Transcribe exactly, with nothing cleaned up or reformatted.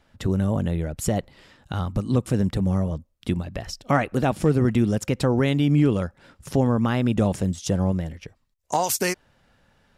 two and oh. I know you're upset, uh, but look for them tomorrow. I'll do my best. All right, without further ado, let's get to Randy Mueller, former Miami Dolphins general manager. Allstate.